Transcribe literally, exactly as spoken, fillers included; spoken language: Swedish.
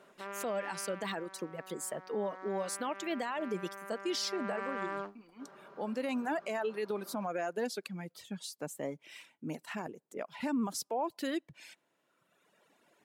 för alltså det här otroliga priset. Och, och snart är vi där och det är viktigt att vi skyddar vår hy. Mm. Om det regnar eller är dåligt sommarväder så kan man ju trösta sig med ett härligt ja, hemmaspa typ.